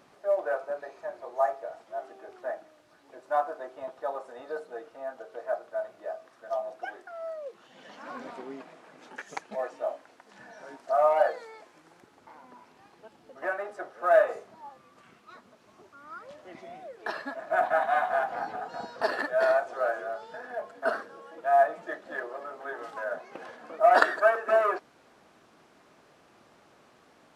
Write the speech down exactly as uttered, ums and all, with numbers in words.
kill them, then they tend to like us, and that's a good thing. It's not that they can't kill us and eat us, they can, but they haven't done it yet. It's been almost a week. a week. Or so. All right. We're going to need to pray. Yeah, that's right. Huh? Nah, he's too cute. We'll just leave him there. All right, pray today is